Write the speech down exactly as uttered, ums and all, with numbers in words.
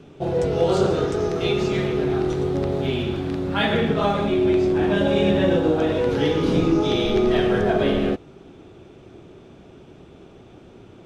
Most of the things here in the house. A hybrid photography brings handling and the drinking game never have I ever.